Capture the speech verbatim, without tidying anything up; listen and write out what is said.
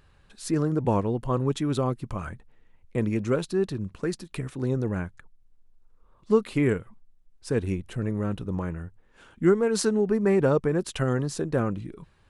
sealing the bottle upon which he was occupied, and he addressed it and placed it carefully in the rack. "Look here," said he, turning round to the miner, "your medicine will be made up in its turn and sent down to you.